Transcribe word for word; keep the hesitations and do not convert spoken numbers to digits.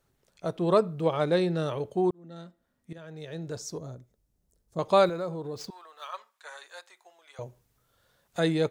أترد علينا عقولنا؟ يعني عند السؤال. فقال له الرسول: نعم، كهيئتكم اليوم، أي